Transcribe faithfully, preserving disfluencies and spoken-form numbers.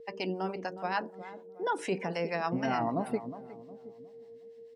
aquele nome tatuado, não fica legal, né? Não, não fica.